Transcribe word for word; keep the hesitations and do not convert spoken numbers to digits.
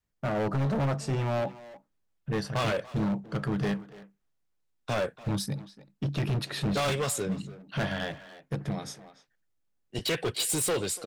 あ、僕の友達も、あれ、さっはい。きの学部で、はい。いますね。一級建築士の試あ、い験。ます。はいはいはい。やってます。え結構きつそうです